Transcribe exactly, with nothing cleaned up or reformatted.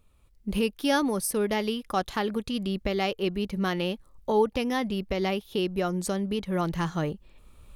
ঢেকীয়া, মচুৰ দালি, কঠালগুটি দি পেলাই এবিধ মানে ঔটেঙা দি পেলাই সেই ব্যঞ্জনবিধ ৰন্ধা হয়